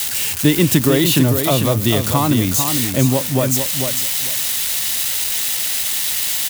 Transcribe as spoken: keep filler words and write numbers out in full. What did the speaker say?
the integration, the integration of, of, of the of, economies, of the economies and what what's. And what, what's